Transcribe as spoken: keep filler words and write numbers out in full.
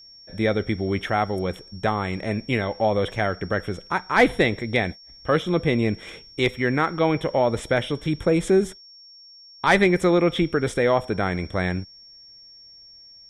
the other people we travel with dine, and, you know, all those character breakfasts. I, I think, again, personal opinion, if you're not going to all the specialty places, I think it's a little cheaper to stay off the dining plan.